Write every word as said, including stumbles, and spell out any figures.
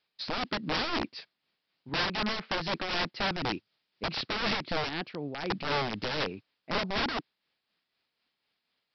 Sleep at night. Regular physical activity. Exposure to natural light during the day. And avoid